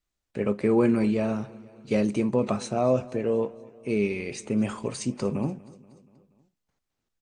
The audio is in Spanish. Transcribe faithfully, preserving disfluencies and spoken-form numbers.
Pero qué bueno, ya, ya el tiempo ha pasado, espero eh, esté mejorcito, ¿no?